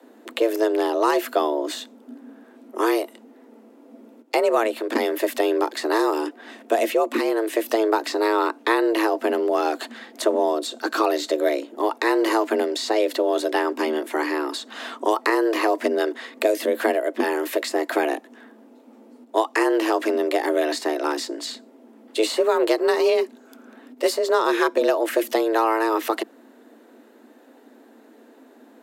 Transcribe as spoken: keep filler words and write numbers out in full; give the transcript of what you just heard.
give them their life goals, right? Anybody can pay them fifteen bucks an hour, but if you're paying them fifteen bucks an hour and helping them work towards a college degree, or and helping them save towards a down payment for a house, or and helping them go through credit repair and fix their credit, or and helping them get a real estate license. Do you see what I'm getting at here? This is not a happy little fifteen dollars an hour fucking...